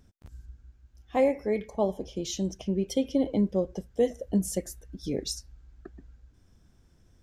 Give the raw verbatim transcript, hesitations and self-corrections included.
Higher grade qualifications can be taken in both the fifth and sixth years.